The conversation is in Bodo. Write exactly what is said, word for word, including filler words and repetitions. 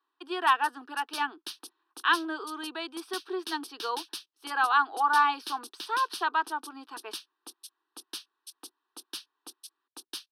बिदि रागा जोंफेराखै आं। आंनो ओरैबायदिसो फ्रिज नांसिगौ जेराव आं अराय सम फिसा फिसा बाथ्राफोरनि थाखाय